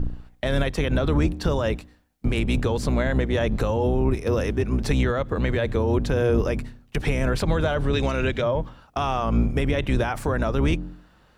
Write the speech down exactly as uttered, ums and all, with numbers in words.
and then I take another week to like maybe go somewhere. Maybe I go like, to Europe, or maybe I go to like Japan or somewhere that I really wanted to go. Um, maybe I do that for another week.